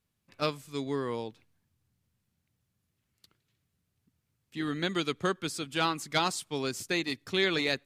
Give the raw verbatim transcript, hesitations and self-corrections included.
of the world. If you remember, the purpose of John's gospel is stated clearly at